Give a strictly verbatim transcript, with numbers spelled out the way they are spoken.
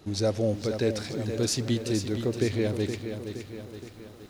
Nous avons peut-être une possibilité de coopérer avec